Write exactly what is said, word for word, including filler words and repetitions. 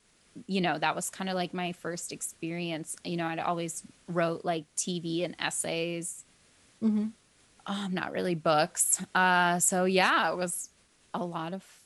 you know, that was kind of like my first experience. You know, I'd always wrote like T V and essays. Mm-hmm. Um, not really books. Uh, so yeah, it was a lot of